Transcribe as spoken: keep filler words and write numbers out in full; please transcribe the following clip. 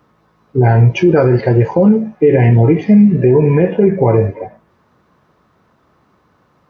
La anchura del callejón era en origen de un metro y cuarenta.